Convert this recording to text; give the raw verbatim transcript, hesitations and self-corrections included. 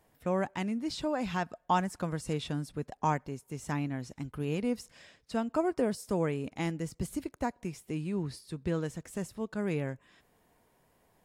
Flora, and in this show I have honest conversations with artists, designers, and creatives to uncover their story and the specific tactics they use to build a successful career.